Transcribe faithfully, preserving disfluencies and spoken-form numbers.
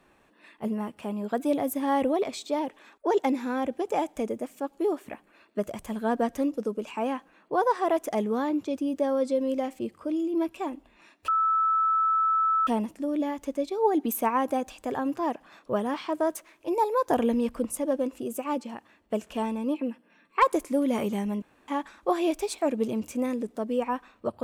الماء كان يغذي الأزهار والأشجار، والأنهار بدأت تتدفق بوفرة. بدأت الغابة تنبض بالحياة، وظهرت ألوان جديدة وجميلة في كل مكان. كانت لولا تتجول بسعادة تحت الأمطار، ولاحظت أن المطر لم يكن سببا في إزعاجها، بل كان نعمة. عادت لولا إلى منزلها وهي تشعر بالامتنان للطبيعة وقدرتها